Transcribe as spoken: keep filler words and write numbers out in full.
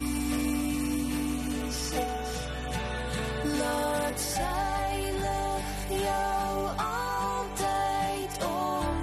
Lord, say